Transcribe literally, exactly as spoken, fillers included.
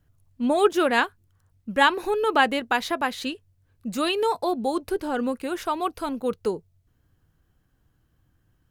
মৌর্যরা ব্রাহ্মণ্যবাদের পাশাপাশি জৈন ও বৌদ্ধধর্মকেও সমর্থন করত।